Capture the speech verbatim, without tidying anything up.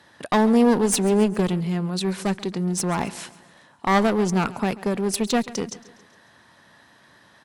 But only what was really good in him was reflected in his wife. All that was not quite good was rejected.